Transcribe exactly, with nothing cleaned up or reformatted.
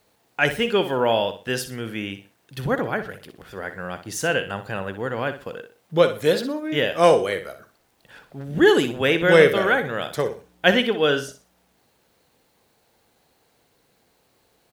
I think overall, this movie... Where do I rank it with Ragnarok? You said it, and I'm kind of like, where do I put it? What, this movie? Yeah. Oh, way better. Really? Way better way than Thor Ragnarok? Totally. I think it was...